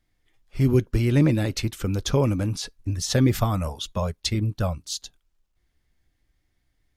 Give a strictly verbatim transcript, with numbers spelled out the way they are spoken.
He would be eliminated from the tournament in the semi-finals by Tim Donst.